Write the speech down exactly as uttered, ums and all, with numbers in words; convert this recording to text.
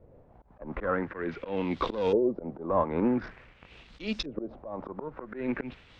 and caring for his own clothes and belongings, each is responsible for being concerned